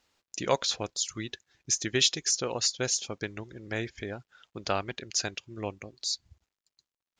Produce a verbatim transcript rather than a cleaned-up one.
Die Oxford Street ist die wichtigste Ost-West-Verbindung in Mayfair und damit im Zentrum Londons.